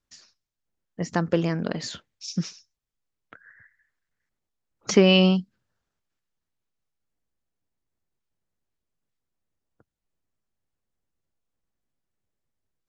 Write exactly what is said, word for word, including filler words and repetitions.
Están peleando eso. Sí,